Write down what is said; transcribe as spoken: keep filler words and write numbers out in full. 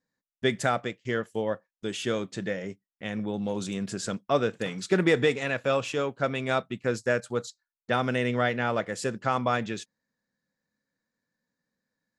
big topic here for the show today, and we'll mosey into some other things. It's going to be a big N F L show coming up because that's what's dominating right now. Like I said, the combine just